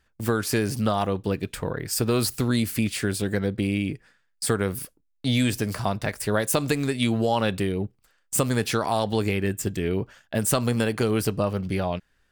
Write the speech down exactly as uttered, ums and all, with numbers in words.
versus not obligatory. So those three features are going to be sort of used in context here, right? Something that you want to do, something that you're obligated to do, and something that it goes above and beyond.